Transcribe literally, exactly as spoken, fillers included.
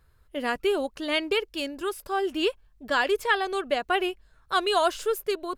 রাতে ওকল্যাণ্ডের কেন্দ্রস্থল দিয়ে গাড়ি চালানোর ব্যাপারে আমি অস্বস্তি বোধ